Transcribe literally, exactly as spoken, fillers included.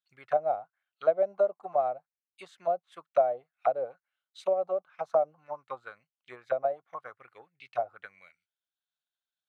बिथाङा लेवेंदर कुमार, इस्मत चुगताई आरो सआदत हासान मंट'जों लिरजानाय फावथाइफोरखौ दिथा होदोंमोन।